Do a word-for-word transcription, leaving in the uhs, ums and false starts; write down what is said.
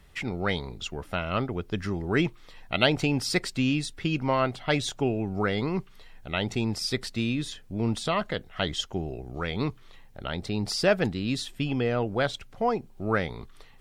Rings were found with the jewelry. A nineteen sixties Piedmont High School ring, a nineteen sixties Woonsocket High School ring, a nineteen seventies female West Point ring,